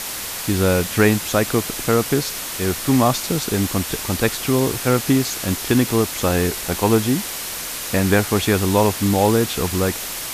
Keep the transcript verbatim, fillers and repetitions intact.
He's a trained psychotherapist. He has two masters in cont contextual therapies and clinical psy psychology, and therefore she has a lot of knowledge of like